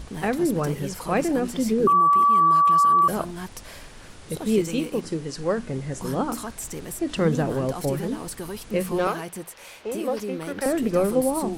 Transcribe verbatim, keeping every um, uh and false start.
Everyone has quite enough to do. If he is equal to his work and has luck, it turns out well for him. If not, he must be prepared to go to the wall.